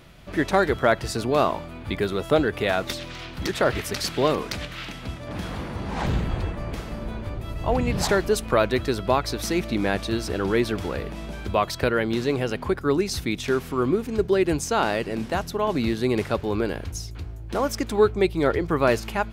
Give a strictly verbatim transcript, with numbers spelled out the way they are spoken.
Your target practice as well, because with Thundercaps, your targets explode. All we need to start this project is a box of safety matches and a razor blade. The box cutter I'm using has a quick release feature for removing the blade inside, and that's what I'll be using in a couple of minutes. Now let's get to work making our improvised cap